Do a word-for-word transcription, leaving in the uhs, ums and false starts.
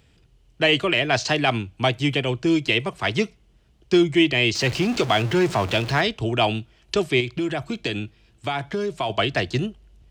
Đây có lẽ là sai lầm mà nhiều nhà đầu tư dễ mắc phải nhất. Tư duy này sẽ khiến cho bạn rơi vào trạng thái thụ động trong việc đưa ra quyết định và rơi vào bẫy tài chính.